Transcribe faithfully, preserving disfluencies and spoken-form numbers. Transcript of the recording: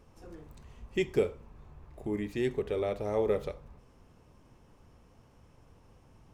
hikka kurite ko talata hawrata